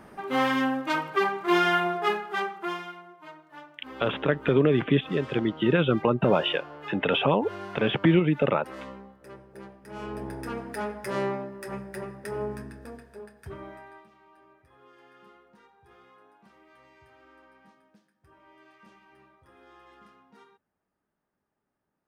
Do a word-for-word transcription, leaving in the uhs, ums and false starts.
Es tracta d'un edifici entre mitgeres en planta baixa, entresòl, tres pisos i terrat.